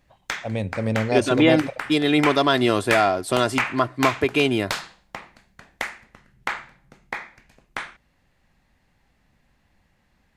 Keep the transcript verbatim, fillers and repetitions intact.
También, también acá Pero se come también harta. tiene el mismo tamaño, o sea, son así más, más pequeñas.